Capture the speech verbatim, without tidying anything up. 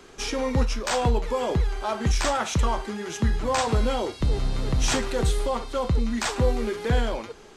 Showing what you all about. I be trash talking you as we brawling out. Shit gets fucked up when we throwing it down.